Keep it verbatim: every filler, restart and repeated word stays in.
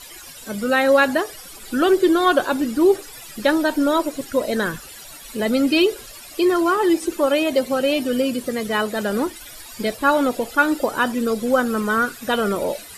Abdoulaye Wade lomtinoɗo Abdou Diouf jangatnoko ko to ena Lamine Gueye ina wawi siforede horejo leydi Sénégal gadano nde tawno ko kanko ardino gouvernement gadano o